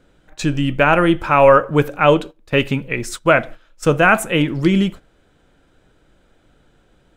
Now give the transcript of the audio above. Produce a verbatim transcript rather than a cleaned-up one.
to the battery power without taking a sweat. So that's a really